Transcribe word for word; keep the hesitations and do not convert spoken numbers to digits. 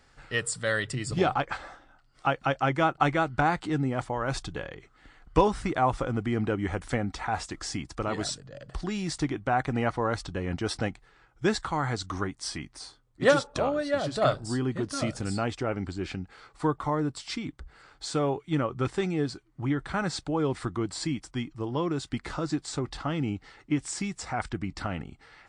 it's very teasable. Yeah, I, I, I got I got back in the F R S today. Both the Alpha and the B M W had fantastic seats, but yeah, I was pleased to get back in the F R S today and just think, this car has great seats. It yeah. just does. Oh, yeah, it's just it does. got really good it seats does. and a nice driving position for a car that's cheap. So, you know, the thing is, we are kind of spoiled for good seats. The the Lotus, because it's so tiny, its seats have to be tiny.